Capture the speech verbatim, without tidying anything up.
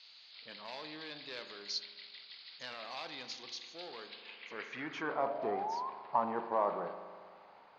in all your endeavors, and our audience looks forward for future updates on your progress.